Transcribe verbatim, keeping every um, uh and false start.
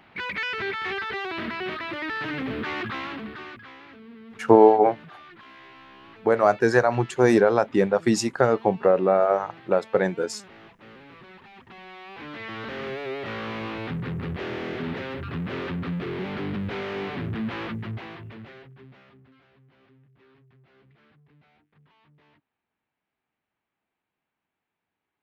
Yo, bueno, antes era mucho de ir a la tienda física a comprar la- las prendas.